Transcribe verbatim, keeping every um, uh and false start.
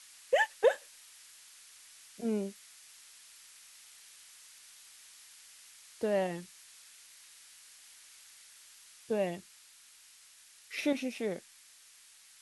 嗯，对对，是是是，